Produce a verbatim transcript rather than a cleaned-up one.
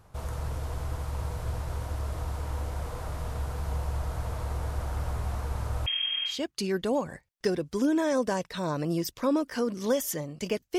Ship to your door. Go to Blue Nile dot com and use promo code LISTEN to get